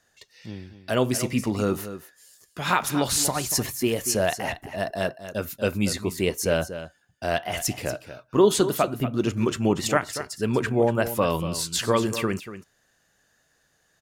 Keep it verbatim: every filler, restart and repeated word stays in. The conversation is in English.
Mm. And obviously people have perhaps lost sight of theatre, uh, of, of musical theatre uh, etiquette, but also the fact that people are just much more distracted. They're much more on their phones, scrolling through